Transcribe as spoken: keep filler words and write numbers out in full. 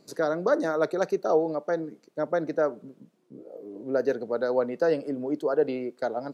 Sekarang banyak laki-laki tahu ngapain ngapain kita belajar kepada wanita yang ilmu itu ada di kalangan